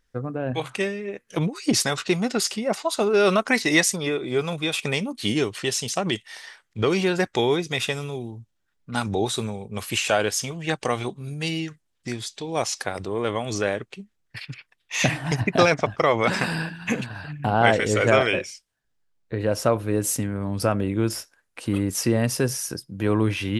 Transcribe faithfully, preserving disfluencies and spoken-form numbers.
O que acontece? Porque eu morri isso, né? Eu fiquei, meu Deus, que Afonso, eu não acredito. E assim, eu, eu não vi, acho que nem no dia. Eu fui assim, sabe? Dois dias depois, mexendo no, na bolsa, no, no fichário, assim, eu vi a prova. Eu, meu Deus, tô lascado. Vou levar um zero. Que... Quem que leva a prova? Mas Ah, foi eu só essa já, vez. eu já salvei, assim, uns amigos que ciências, biologia.